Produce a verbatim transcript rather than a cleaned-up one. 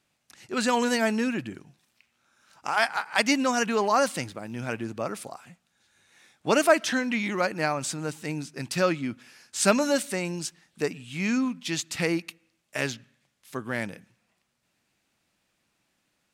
It was the only thing I knew to do. I, I didn't know how to do a lot of things, but I knew how to do the butterfly. What if I turn to you right now and some of the things and tell you some of the things that you just take as for granted?